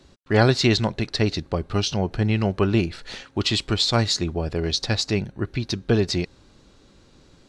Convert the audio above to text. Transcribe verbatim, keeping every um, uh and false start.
Reality is not dictated by personal opinion or belief, which is precisely why there is testing, repeatability,